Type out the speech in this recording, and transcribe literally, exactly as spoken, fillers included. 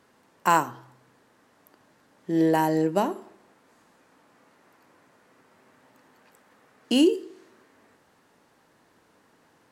A. L'alba. I.